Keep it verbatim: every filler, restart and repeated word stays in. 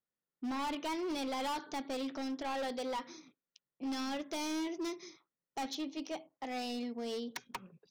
Morgan nella lotta per il controllo della Northern Pacific Railway.